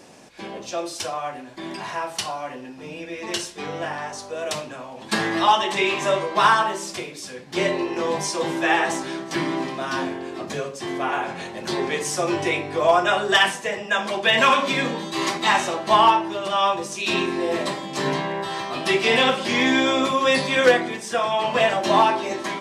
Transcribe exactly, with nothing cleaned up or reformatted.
A jump start and a half heart, and maybe this will last, but oh no. All the days of the wild escapes are getting old so fast. Through the mire, I built a fire and hope it's someday gonna last. And I'm hoping on you as I walk along this evening. I'm thinking of you with your records on when I'm walking through